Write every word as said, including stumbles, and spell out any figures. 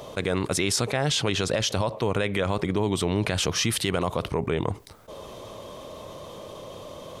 Az éjszakás, vagyis az este hattól reggel hatig dolgozó munkások shiftjében akadt probléma.